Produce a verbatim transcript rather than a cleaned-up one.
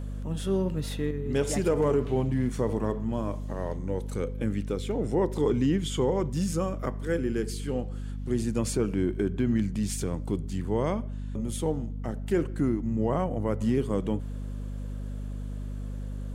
Bonjour, monsieur. Merci d'avoir répondu favorablement à notre invitation. Votre livre sort dix ans après l'élection présidentielle de deux mille dix en Côte d'Ivoire. Nous sommes à quelques mois, on va dire, donc